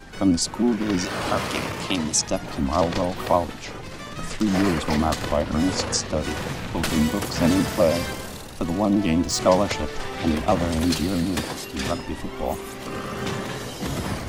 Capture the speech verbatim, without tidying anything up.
from the school days of Arctic came the step to Marlborough College. The three years were marked by earnest study, both in books and in play. For the one gained a scholarship, and the other enduring interest in rugby football.